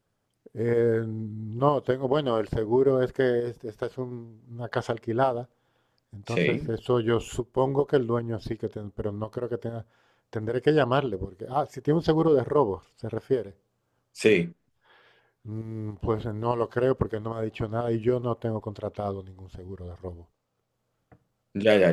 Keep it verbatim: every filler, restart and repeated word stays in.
Eh, no, tengo, bueno, el seguro es que es- esta es un- una casa alquilada, entonces Sí. eso yo supongo que el dueño sí que tiene, pero no creo que tenga, tendré que llamarle porque, ah, si tiene un seguro de robos, se refiere. Sí. Mm, pues no lo creo porque no me ha dicho nada y yo no tengo contratado ningún seguro de robo. Ya, ya,